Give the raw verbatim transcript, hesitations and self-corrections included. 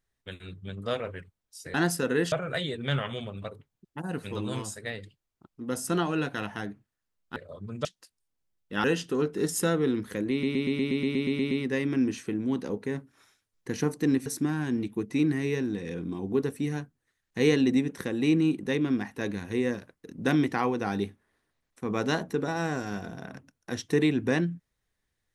من من ضرر السجاير. انا سرشت. ضرر اي ادمان عموما برضه، عارف من ضمنهم والله. السجاير. بس انا اقول لك على حاجه. من ضرر. يعني سرشت قلت ايه السبب اللي مخليه دايما مش في المود او كده. اكتشفت ان في اسمها النيكوتين هي اللي موجوده فيها. هي اللي دي بتخليني دايما محتاجها، هي دم اتعود عليها. فبدأت بقى اشتري البان.